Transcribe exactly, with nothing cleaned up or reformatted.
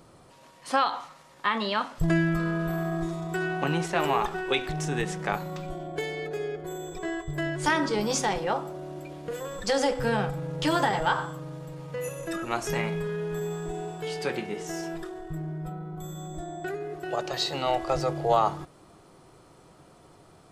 そう、兄よ。お兄さんはおいくつですか？さんじゅうにさいよ。ジョゼ君、兄弟はいません。一人です。私の家族は